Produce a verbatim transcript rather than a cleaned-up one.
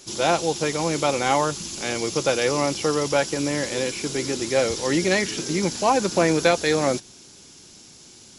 That will take only about an hour, and we put that aileron servo back in there, and it should be good to go. Or you can actually you can fly the plane without the aileron.